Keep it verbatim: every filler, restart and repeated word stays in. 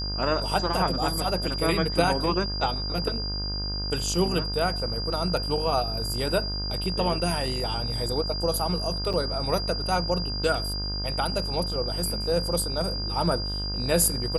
انا وحتى بصراحه انا هتبقى فاهمك هتساعدك في انا الكارير فاهمك في بتاعك الموضوع انت ده. عامة. في الشغل تمام. بتاعك لما يكون عندك لغة زيادة اكيد طبعا مم. ده هي يعني هيزود لك فرص عمل اكتر، ويبقى المرتب بتاعك برضو الضعف. يعني انت عندك في مصر لو لاحظت مم. هتلاقي فرص النا- العمل، الناس اللي بيكون